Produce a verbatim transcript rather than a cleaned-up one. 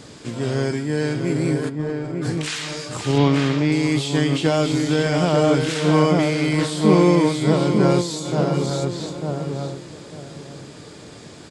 گریه می خون میشه شد هست و می سوزد است